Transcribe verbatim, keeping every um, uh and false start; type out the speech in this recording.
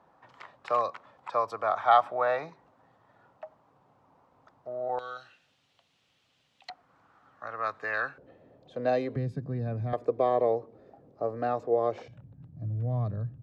till, till it's about halfway, or right about there. So now you basically have half the bottle of mouthwash and water.